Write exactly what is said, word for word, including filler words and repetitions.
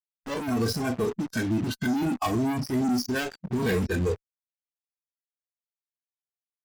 bezalako hitzak dituztenean audientzia indizeak gora egiten du.